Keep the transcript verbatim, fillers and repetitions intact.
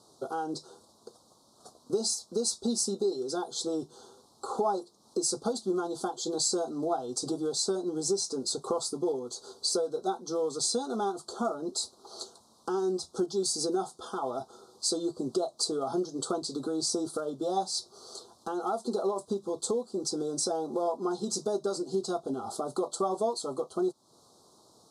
And this this P C B is actually quite, it's supposed to be manufactured in a certain way to give you a certain resistance across the board, so that that draws a certain amount of current and produces enough power so you can get to one hundred twenty degrees C for A B S. And I often get a lot of people talking to me and saying, well, my heated bed doesn't heat up enough. I've got twelve volts or I've got twenty